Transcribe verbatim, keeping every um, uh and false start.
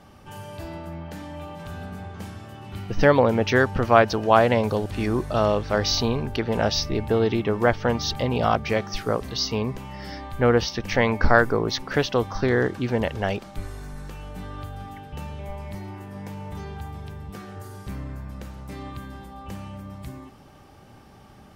The thermal imager provides a wide-angle view of our scene, giving us the ability to reference any object throughout the scene. Notice the train cargo is crystal clear even at night.